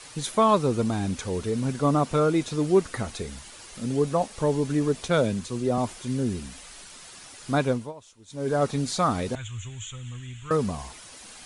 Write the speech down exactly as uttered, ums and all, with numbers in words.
His father, the man told him, had gone up early to the wood-cutting, and would not probably return till the afternoon. Madame Voss was no doubt inside, as was also Marie Bromar.